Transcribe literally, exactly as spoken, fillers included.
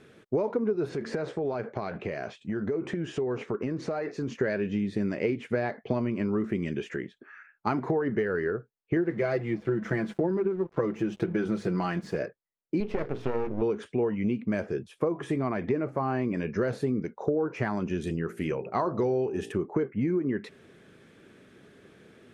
Welcome to the Successful Life Podcast, your go-to source for insights and strategies in the H V A C, plumbing, and roofing industries. I'm Corey Barrier, here to guide you through transformative approaches to business and mindset. Each episode will explore unique methods, focusing on identifying and addressing the core challenges in your field. Our goal is to equip you and your team